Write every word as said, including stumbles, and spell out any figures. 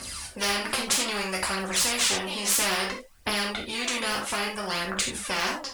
Then, continuing the conversation, he said, "And you do not find the lamb too fat?"